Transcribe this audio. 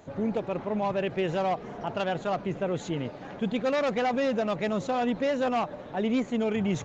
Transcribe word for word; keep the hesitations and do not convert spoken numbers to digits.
appunto per promuovere Pesaro attraverso la pista Rossini. Tutti coloro che la vedono, che non sono di Pesaro, all'inizio non ridiscono.